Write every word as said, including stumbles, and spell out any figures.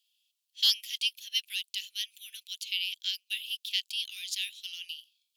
সাংঘাতিকভাৱে প্ৰত্যাহ্বানপূৰ্ণ পথেৰে আগবাঢ়ি খ্যাতি অৰ্জাৰ সলনি